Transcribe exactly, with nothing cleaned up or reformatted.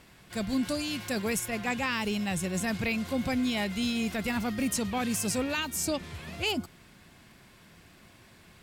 Punto it, questa è Gagarin, siete sempre in compagnia di Tatiana Fabrizio, Boris Sollazzo e